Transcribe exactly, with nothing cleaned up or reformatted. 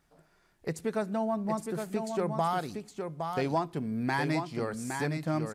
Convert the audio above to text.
It's because no one wants to fix your body. They want to manage your symptoms